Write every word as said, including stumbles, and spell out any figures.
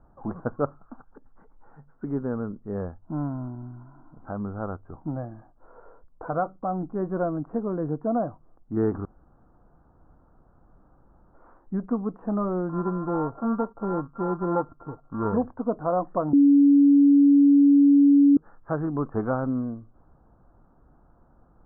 우리나라 쓰게 되는 예 음. 삶을 살았죠. 네. 다락방 재즈라는 책을 내셨잖아요. 예. 그... 유튜브 채널 이름도 송백호의 재즈 로프트. 예. 로프트가 다락방. 사실 뭐 제가 한